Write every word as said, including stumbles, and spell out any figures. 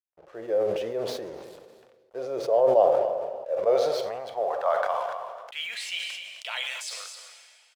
Pre-owned G M Cs. Visit us online at Moses Means More dot com. Do you seek guidance or